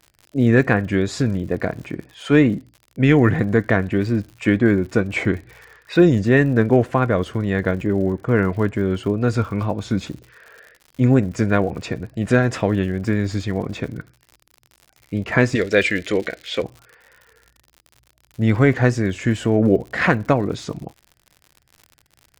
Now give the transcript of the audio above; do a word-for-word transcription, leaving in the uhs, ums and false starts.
你的感觉是你的感觉，所以没有人的感觉是绝对的正确。所以你今天能够发表出你的感觉，我个人会觉得说那是很好的事情，因为你正在往前了，你正在朝演员这件事情往前了，你开始有再去做感受，你会开始去说我看到了什么，